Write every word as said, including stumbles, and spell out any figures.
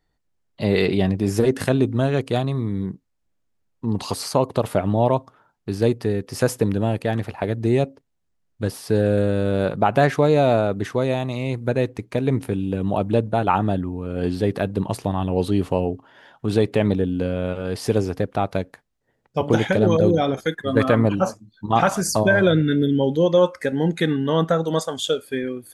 آه، يعني ازاي تخلي دماغك يعني م- متخصصة اكتر في عمارة، ازاي ت- تسيستم دماغك يعني في الحاجات ديت. بس آه، بعدها شوية بشوية يعني ايه بدأت تتكلم في المقابلات بقى العمل، وازاي تقدم اصلا على وظيفة و- وازاي تعمل ال- السيرة الذاتية بتاعتك طب ده وكل حلو الكلام ده، قوي على فكرة. وازاي انا انا تعمل حاسس مع حاسس فعلا اه ان الموضوع دوت كان ممكن ان هو تاخده مثلا في ش- في